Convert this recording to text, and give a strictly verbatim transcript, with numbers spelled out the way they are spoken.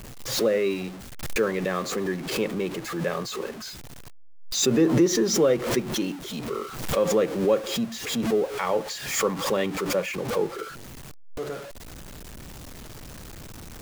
play during a downswing or you can't make it through downswings. So th- this is like the gatekeeper of like what keeps people out from playing professional poker. Okay.